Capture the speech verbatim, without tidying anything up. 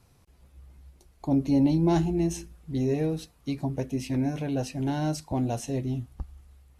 Contiene imágenes, videos y competiciones relacionadas con la serie.